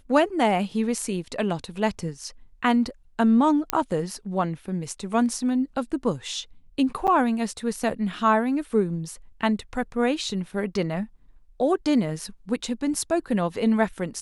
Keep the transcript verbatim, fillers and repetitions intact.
When there, he received a lot of letters, and, among others, one from Mister Runciman of the Bush, inquiring as to a certain hiring of rooms and preparation for a dinner, or dinners which have been spoken of in reference